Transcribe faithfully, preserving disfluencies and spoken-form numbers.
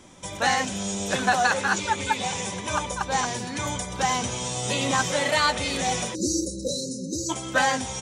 Lupin, Lupin, inafferrabile. Lupin.